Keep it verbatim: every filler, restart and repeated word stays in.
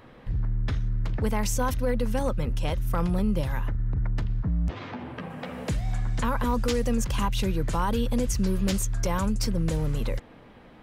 with our software development kit from Lindera. Our algorithms capture your body and its movements down to the millimeter.